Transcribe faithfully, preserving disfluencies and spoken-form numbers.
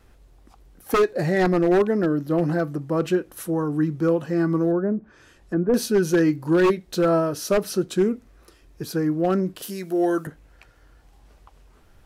fit a Hammond organ or don't have the budget for a rebuilt Hammond organ. And this is a great uh, substitute. It's a one keyboard